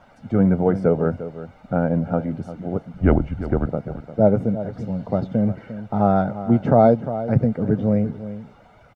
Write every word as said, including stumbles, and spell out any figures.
doing the voiceover, uh, and how do you just, what, yeah, what you discovered about that? That is an excellent question. Uh, we tried, I think originally,